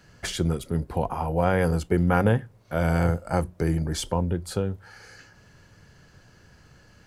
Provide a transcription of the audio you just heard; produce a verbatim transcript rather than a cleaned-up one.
question that's been put our way, and there's been many, uh, have been responded to.